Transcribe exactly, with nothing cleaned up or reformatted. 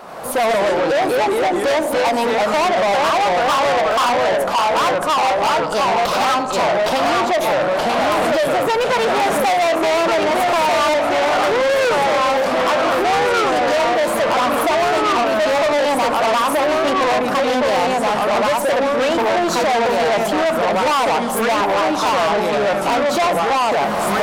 So isn't this an incredible, I don't call it a call, it's called, I call it an encounter. Can you just, can you, does anybody here say amen in this call? I really begin this on something officially, and as the last few people are coming in, I'm just going to briefly show you a few of the products that I have, and just products.